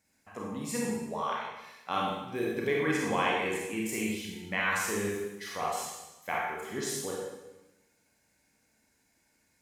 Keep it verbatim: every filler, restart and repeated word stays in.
The reason why, um, the, the big reason why is it's a massive trust factor. If you're split